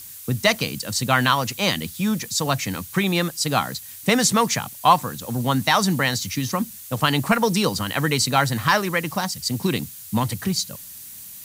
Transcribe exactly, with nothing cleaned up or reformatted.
With decades of cigar knowledge and a huge selection of premium cigars, Famous Smoke Shop offers over one thousand brands to choose from. You'll find incredible deals on everyday cigars and highly rated classics, including Monte Cristo.